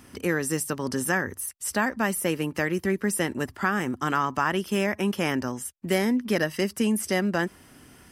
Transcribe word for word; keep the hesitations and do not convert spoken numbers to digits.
irresistible desserts. Start by saving thirty-three percent with Prime on all body care and candles. Then get a fifteen stem bunch